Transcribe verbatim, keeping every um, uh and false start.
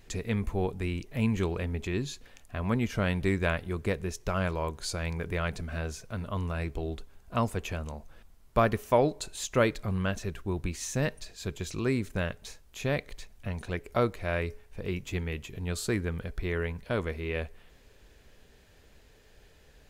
to import the angel images, and when you try and do that you'll get this dialog saying that the item has an unlabeled alpha channel. By default, straight unmatted will be set, so just leave that checked and click OK for each image and you'll see them appearing over here.